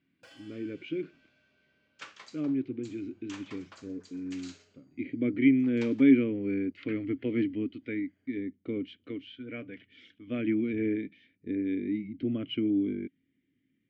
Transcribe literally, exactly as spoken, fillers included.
najlepszych. Dla mnie to będzie zwycięstwo. I chyba Green obejrzał twoją wypowiedź, bo tutaj coach, coach Radek walił i tłumaczył